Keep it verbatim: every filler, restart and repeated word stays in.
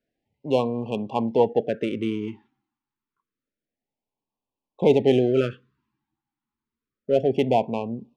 ยังเห็นทำตัวปกติดีใครจะไปรู้ล่ะว่าเขาคิดแบบนั้น